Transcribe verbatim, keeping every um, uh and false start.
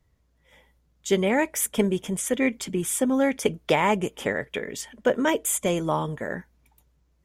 Generics can be considered to be similar to gag characters, but might stay longer.